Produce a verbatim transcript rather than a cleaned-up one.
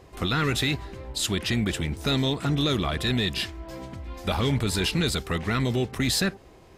Polarity, switching between thermal and low light image. The home position is a programmable preset